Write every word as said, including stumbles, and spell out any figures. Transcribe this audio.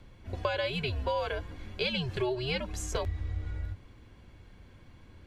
Para ir embora, ele entrou em erupção.